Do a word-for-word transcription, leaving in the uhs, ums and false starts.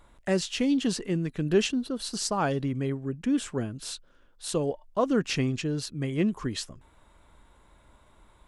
As changes in the conditions of society may reduce rents, so other changes may increase them.